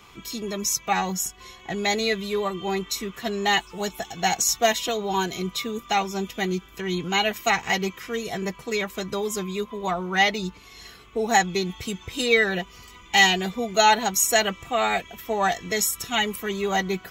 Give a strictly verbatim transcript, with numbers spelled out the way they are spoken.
kingdom spouse, and many of you are going to connect with that special one in two thousand twenty-three. Matter of fact, I decree and declare for those of you who are ready, who have been prepared, and who God have set apart for this time for you, I decree